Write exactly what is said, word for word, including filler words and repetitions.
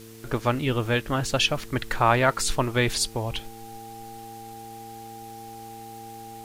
gewann ihre Weltmeisterschaft mit Kajaks von Wave Sport.